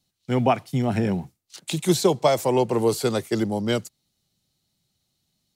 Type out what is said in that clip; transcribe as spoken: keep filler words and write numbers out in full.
meu barquinho a remo. O que, que o seu pai falou para você naquele momento?